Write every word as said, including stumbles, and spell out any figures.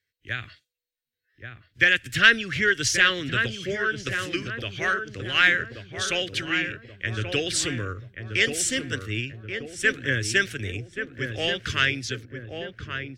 Yeah. Yeah. That at the time you hear the sound of the horn, the flute, the harp, the lyre, the psaltery, and the dulcimer in sympathy, in symphony with all kinds of with all kinds